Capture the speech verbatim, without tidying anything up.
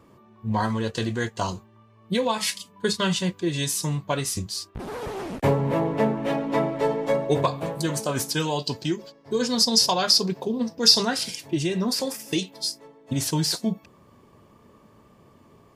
o mármore até libertá-lo. E eu acho que personagens de R P G são parecidos. Opa, eu Gustavo Estrela, Autopio, e hoje nós vamos falar sobre como personagens de R P G não são feitos, eles são esculpidos.